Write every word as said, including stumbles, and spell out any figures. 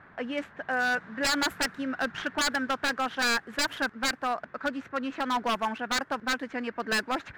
jest dla nas takim przykładem do tego, że zawsze warto chodzić z podniesioną głową, że warto walczyć o niepodległość.